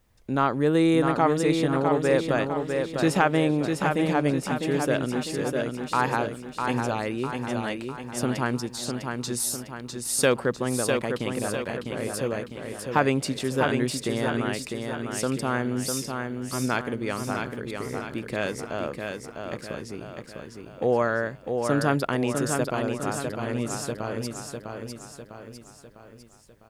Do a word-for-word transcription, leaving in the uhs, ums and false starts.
not really in not the conversation really, a, little bit, but a little bit, but just having, just having, having teachers that understood that like, I have anxiety, and like sometimes it's sometimes just sometimes just so crippling that like I can't get out of bed, right? So like having teachers that understand like sometimes sometimes I'm not going to be on time because of X Y Z, or or sometimes I need to step out, I need to step out, I need to step out, I need to step out, I need to step out.